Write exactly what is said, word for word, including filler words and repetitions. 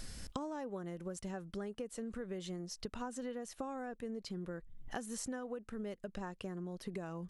All I wanted was to have blankets and provisions deposited as far up in the timber as the snow would permit a pack animal to go.